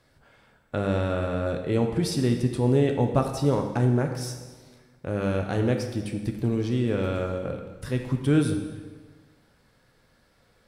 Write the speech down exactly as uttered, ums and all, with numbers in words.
Euh, et en plus, il a été tourné en partie en IMAX. Euh, IMAX qui est une technologie euh, très coûteuse.